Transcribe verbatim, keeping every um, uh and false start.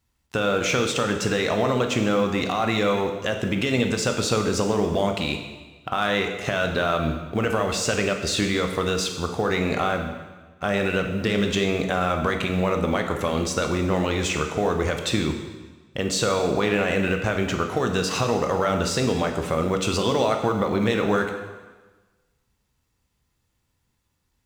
The show started today. I want to let you know the audio at the beginning of this episode is a little wonky. I had, um, whenever I was setting up the studio for this recording, I I ended up damaging, uh, breaking one of the microphones that we normally use to record. We have two. And so Wade and I ended up having to record this huddled around a single microphone, which was a little awkward, but we made it work.